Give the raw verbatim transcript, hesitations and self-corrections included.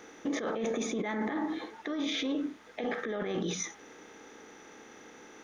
estis sidanta, tuj ŝi ekploregis.